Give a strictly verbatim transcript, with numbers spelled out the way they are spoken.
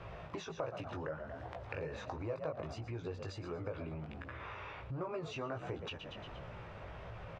y su partitura, redescubierta a principios de este siglo en Berlín, no menciona fecha.